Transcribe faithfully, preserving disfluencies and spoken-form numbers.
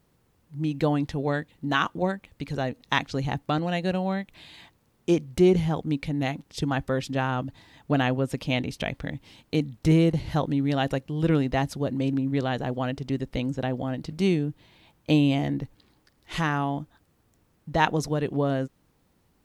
me going to work, not work, because I actually have fun when I go to work, it did help me connect to my first job when I was a candy striper. It did help me realize, like literally that's what made me realize I wanted to do the things that I wanted to do, and how that was what it was